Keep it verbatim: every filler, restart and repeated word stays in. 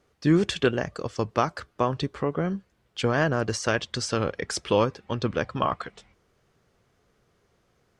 Due to the lack of a bug bounty program, Joanna decided to sell her exploit on the black market.